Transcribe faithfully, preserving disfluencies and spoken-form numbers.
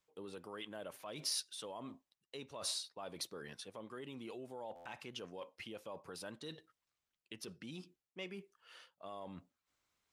It was a great night of fights. So I'm A plus live experience. If I'm grading the overall package of what P F L presented, it's a B maybe. Um,